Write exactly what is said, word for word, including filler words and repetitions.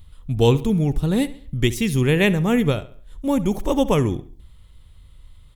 বলটো মোৰ ফালে বেছি জোৰেৰে নামাৰিবা। মই দুখ পাব পাৰোঁ।